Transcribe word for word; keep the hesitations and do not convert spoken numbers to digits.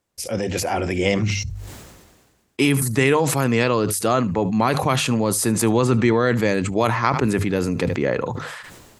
Are they just out of the game? If they don't find the idol, it's done. But my question was, since it was a beware advantage, what happens if he doesn't get the idol?